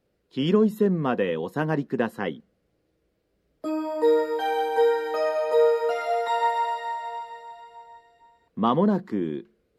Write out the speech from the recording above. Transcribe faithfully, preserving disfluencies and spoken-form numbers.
黄色い線までお下がりください。まもなく